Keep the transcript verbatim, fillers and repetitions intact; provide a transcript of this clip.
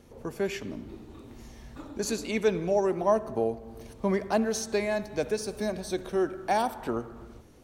for fishermen. This is even more remarkable when we understand that this event has occurred after